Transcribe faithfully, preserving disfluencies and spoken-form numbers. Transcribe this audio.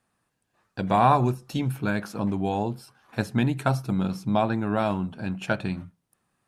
A bar with team flags on the walls has many customers mulling around and chatting.